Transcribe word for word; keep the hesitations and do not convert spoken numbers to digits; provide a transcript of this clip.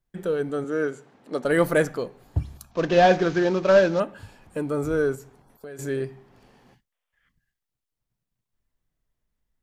Entonces, lo traigo fresco. Porque ya es que lo estoy viendo otra vez, ¿no? Entonces, pues sí.